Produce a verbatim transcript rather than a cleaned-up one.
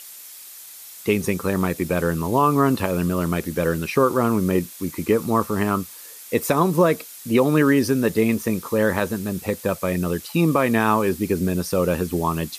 Dane Saint Clair might be better in the long run. Tyler Miller might be better in the short run. We made, we could get more for him. It sounds like the only reason that Dane Saint Clair hasn't been picked up by another team by now is because Minnesota has wanted